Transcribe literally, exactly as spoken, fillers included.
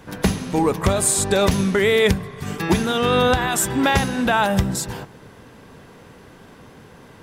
For a crust of bread when the last man dies.